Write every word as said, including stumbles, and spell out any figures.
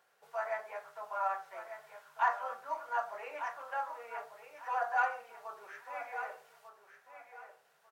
Поряд, як то бачить, а сундук на бричку дали, складають подушки.